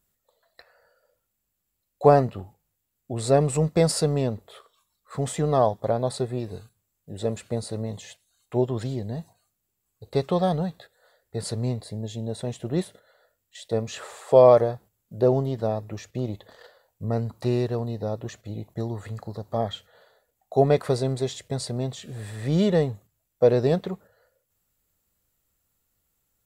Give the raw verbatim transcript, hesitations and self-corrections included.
Quando usamos um pensamento funcional para a nossa vida, usamos pensamentos todo o dia, né? Até toda a noite, pensamentos, imaginações, tudo isso, estamos fora da unidade do Espírito. Manter a unidade do Espírito pelo vínculo da paz. Como é que fazemos estes pensamentos virem para dentro?